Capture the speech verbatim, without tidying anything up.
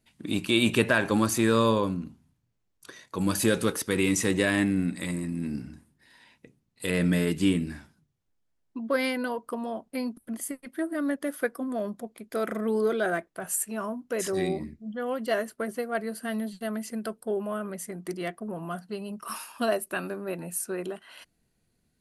¿Y qué, y qué tal? ¿Cómo ha sido, cómo ha sido tu experiencia ya en, en, eh, Medellín? Bueno, como en principio obviamente fue como un poquito rudo la adaptación, pero Sí, yo ya después de varios años ya me siento cómoda, me sentiría como más bien incómoda estando en Venezuela.